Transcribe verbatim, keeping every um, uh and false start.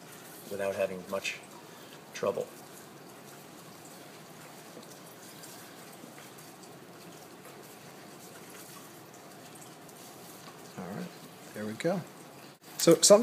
without having much trouble. All right, there we go. So something